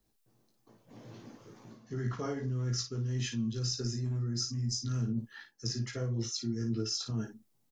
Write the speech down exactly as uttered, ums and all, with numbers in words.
They required no explanation, just as the universe needs none as it travels through endless time.